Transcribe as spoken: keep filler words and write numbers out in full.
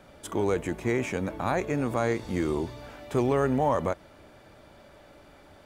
School education, I invite you to learn more about